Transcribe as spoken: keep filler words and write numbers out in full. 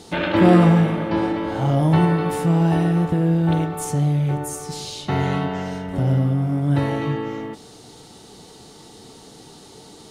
Go home for the winter, it's a shame.